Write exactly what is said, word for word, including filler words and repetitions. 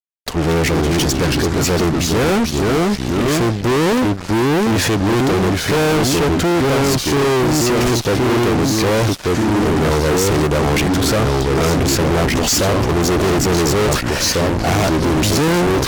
retrouver aujourd'hui, j'espère que vous allez bien, bien, il fait beau, il fait beau dans nos cœurs, surtout parce que si on fait pas beau dans nos cœurs, on va essayer d'arranger tout ça, nous sommes là pour ça, pour nous aider les uns les autres à bien